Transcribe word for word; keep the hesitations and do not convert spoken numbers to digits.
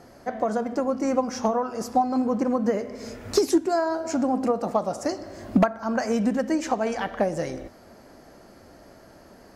পর্যাবৃত্ত গতি এবং সরল স্পন্দন গতির মধ্যে কিছুটা শুধুমাত্র তফাৎ আছে, বাট আমরা এই দুটাতেই সবাই আটকায় যাই।